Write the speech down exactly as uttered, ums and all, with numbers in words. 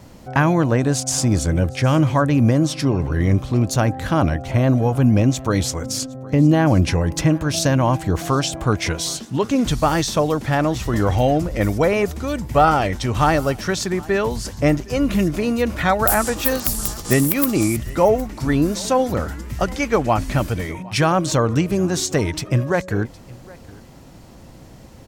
Our latest season of John Hardy Men's Jewelry includes iconic hand-woven men's bracelets. And now enjoy ten percent off your first purchase. Looking to buy solar panels for your home and wave goodbye to high electricity bills and inconvenient power outages? Then you need Go Green Solar, a gigawatt company. Jobs are leaving the state in record